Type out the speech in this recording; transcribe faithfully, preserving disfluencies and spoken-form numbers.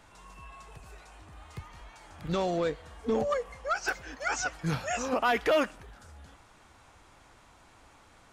No way. No way. Yusuf. Yusuf. I cooked.